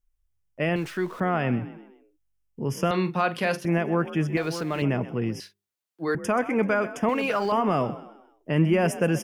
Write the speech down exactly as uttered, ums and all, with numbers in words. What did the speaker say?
and true crime. Will some podcasting network just give us some money now, please? We're talking about Tony Alamo. And yes, that is